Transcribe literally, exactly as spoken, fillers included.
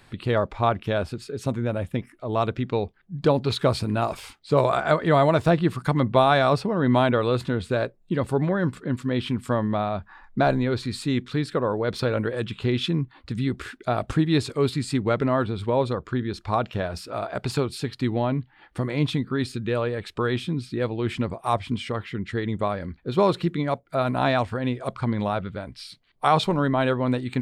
B K R podcast. It's, it's something that I think a lot of people don't discuss enough. So, I, you know, I want to thank you for coming by. I also want to remind our listeners that, you know, for more inf- information from uh, Matt and the O C C, please go to our website under education to view uh, previous O C C webinars as well as our previous podcasts. Uh, episode sixty-one, From Ancient Greece to Daily Expirations, the Evolution of Option Structure and Trading Volume, as well as keeping up uh, an eye out for any upcoming live events. I also want to remind everyone that you can